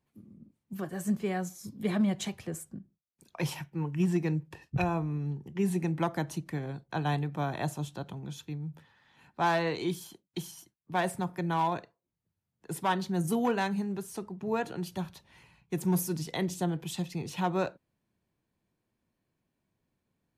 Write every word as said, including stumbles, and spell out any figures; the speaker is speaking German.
da sind wir ja, wir haben ja Checklisten. Ich habe einen riesigen, ähm, riesigen Blogartikel allein über Erstausstattung geschrieben, weil ich, ich weiß noch genau, es war nicht mehr so lang hin bis zur Geburt und ich dachte, jetzt musst du dich endlich damit beschäftigen. Ich habe